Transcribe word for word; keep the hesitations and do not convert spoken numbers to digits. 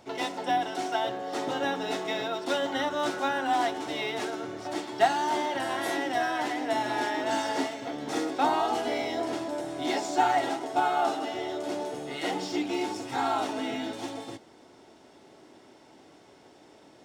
Get out of sight, but other girls were never quite like this. Die, die, die, die, die. Falling, yes I am falling, and she keeps calling.